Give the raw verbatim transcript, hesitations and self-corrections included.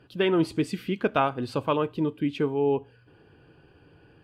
que daí não especifica, tá? Eles só falam aqui no tweet, eu vou